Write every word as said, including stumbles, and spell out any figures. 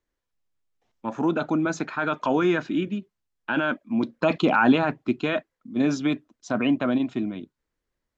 المفروض اكون ماسك حاجه قويه في ايدي، انا متكئ عليها اتكاء بنسبه سبعين ثمانين في المية.